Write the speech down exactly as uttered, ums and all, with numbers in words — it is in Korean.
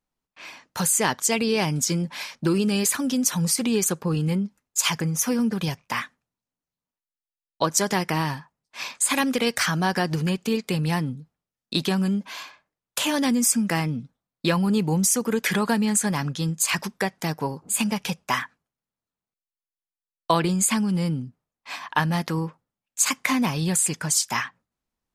버스 앞자리에 앉은 노인의 성긴 정수리에서 보이는 작은 소용돌이였다. 어쩌다가 사람들의 가마가 눈에 띌 때면 이경은 태어나는 순간 영혼이 몸속으로 들어가면서 남긴 자국 같다고 생각했다. 어린 상우는 아마도 착한 아이였을 것이다.